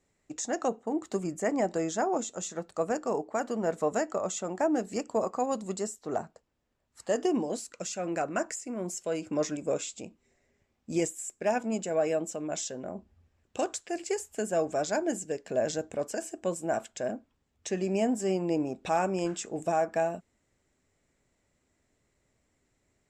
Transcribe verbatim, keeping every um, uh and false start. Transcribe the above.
Z biologicznego punktu widzenia dojrzałość ośrodkowego układu nerwowego osiągamy w wieku około dwudziestu lat. Wtedy mózg osiąga maksimum swoich możliwości. Jest sprawnie działającą maszyną. Po czterdziestce zauważamy zwykle, że procesy poznawcze, czyli między innymi pamięć, uwaga,